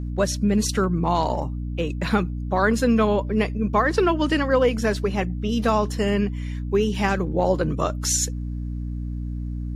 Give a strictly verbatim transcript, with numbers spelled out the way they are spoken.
Westminster Mall. A, um, Barnes and Noble, Barnes and Noble didn't really exist. We had B. Dalton, we had Walden Books.